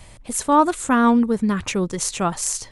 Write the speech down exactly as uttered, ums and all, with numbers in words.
His father frowned with natural distrust.